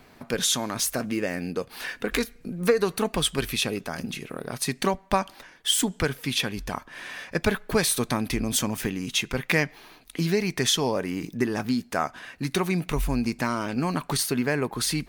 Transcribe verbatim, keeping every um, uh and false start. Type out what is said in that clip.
persona sta vivendo, perché vedo troppa superficialità in giro, ragazzi, troppa superficialità, e per questo tanti non sono felici, perché i veri tesori della vita li trovi in profondità, non a questo livello così